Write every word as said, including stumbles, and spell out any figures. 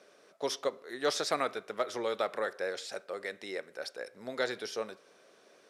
koska jos sä sanoit, että sulla on jotain projekteja, joissa sä et oikein tiedä, mitä sä teet, mun käsitys on, että